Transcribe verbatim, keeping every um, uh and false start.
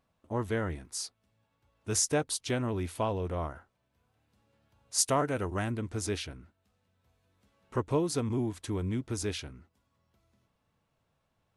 or variants. The steps generally followed are: start at a random position. Propose a move to a new position.